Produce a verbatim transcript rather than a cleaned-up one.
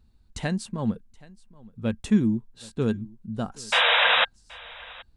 tense moment. The two stood thus.